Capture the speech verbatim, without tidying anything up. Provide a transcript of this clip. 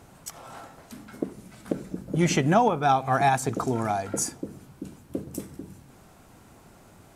you should know about are acid chlorides.